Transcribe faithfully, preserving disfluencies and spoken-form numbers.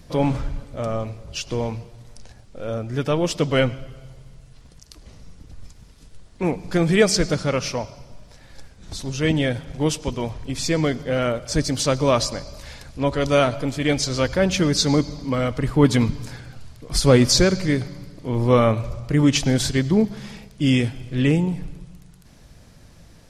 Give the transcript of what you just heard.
о том, что для того, чтобы... Ну, конференция – это хорошо, служение Господу, и все мы с этим согласны. Но когда конференция заканчивается, мы приходим в свои церкви, в привычную среду, и лень